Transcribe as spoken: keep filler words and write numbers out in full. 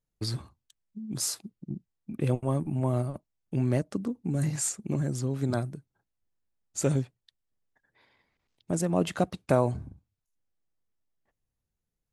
Isso é uma, uma, um método, mas não resolve nada, sabe? Mas é mal de capital.